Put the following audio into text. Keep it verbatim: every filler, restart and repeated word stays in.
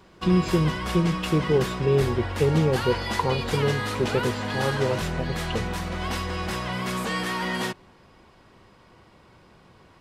Keys in Kincaid was named with any other consonant to get a Star Wars character.